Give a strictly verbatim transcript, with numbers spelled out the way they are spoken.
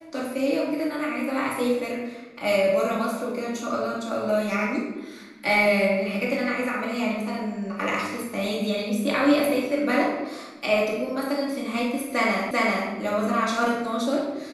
ترفيهية وكده ان انا عايزة بقى اسافر آه بره مصر وكده، ان شاء الله ان شاء الله يعني. آه من الحاجات اللي انا عايزة اعملها يعني مثلا على اخر السنة دي، يعني نفسي قوي اسافر بلد آه تكون مثلا في نهاية السنة سنة، لو مثلا على شهر اتناشر